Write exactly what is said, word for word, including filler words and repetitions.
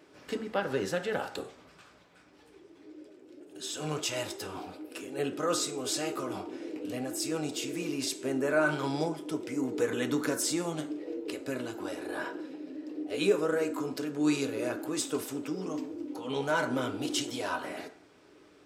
che mi parve esagerato. Sono certo che nel prossimo secolo le nazioni civili spenderanno molto più per l'educazione che per la guerra. E io vorrei contribuire a questo futuro con un'arma micidiale.